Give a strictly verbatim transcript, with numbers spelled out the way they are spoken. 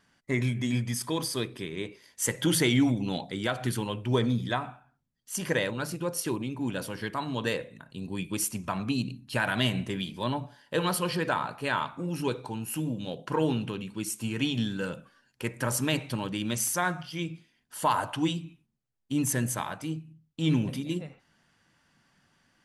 E Il, il discorso è che se tu sei uno e gli altri sono duemila, si crea una situazione in cui la società moderna, in cui questi bambini chiaramente vivono, è una società che ha uso e consumo pronto di questi reel che trasmettono dei messaggi fatui, insensati, inutili.